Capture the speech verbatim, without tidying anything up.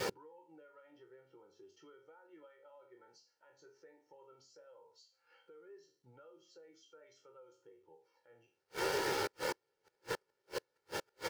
broaden their range of influences, to evaluate arguments and to think for themselves. There is no safe space for those people. And